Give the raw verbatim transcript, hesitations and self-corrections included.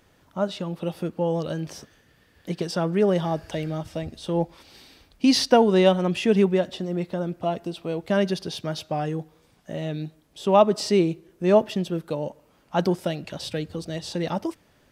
That's young for a footballer, and he gets a really hard time, I think. So he's still there, and I'm sure he'll be itching to make an impact as well. Can he just dismiss Bayo? Um, so I would say the options we've got, I don't think a striker's necessary. I don't.